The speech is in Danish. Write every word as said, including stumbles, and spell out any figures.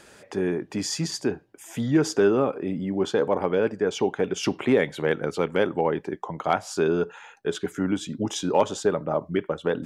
De sidste fire steder i U S A, hvor der har været de der såkaldte suppleringsvalg, altså et valg, hvor et kongressæde skal fyldes i utide, også selvom der er midtvejsvalg